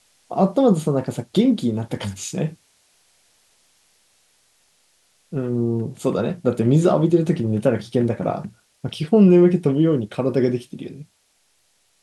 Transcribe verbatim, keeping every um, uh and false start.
頭とさ、なんかさ、元気になった感じしない？うーん、そうだね。だって水浴びてる時に寝たら危険だから、まあ基本眠気飛ぶように体ができてるよね。